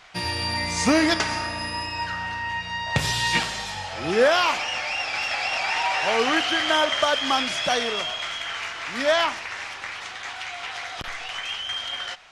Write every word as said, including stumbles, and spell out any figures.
Sing it. Yeah. Original Badman style. Yeah.